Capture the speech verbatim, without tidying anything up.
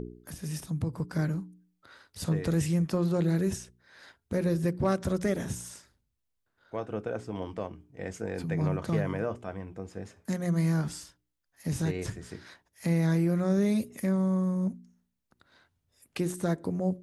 Este sí está un poco caro. Son Sí, trescientos dólares, pero es de cuatro teras. cuatro teras es un montón. Es Es en un tecnología m montón. dos también, entonces. En M dos. Sí, Exacto. sí, sí. Eh, hay uno de eh, que está como